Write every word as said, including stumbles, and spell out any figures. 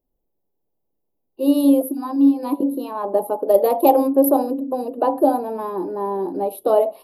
Isso, uma menina riquinha lá da faculdade. Ela que era uma pessoa muito boa, muito bacana na, na, na história.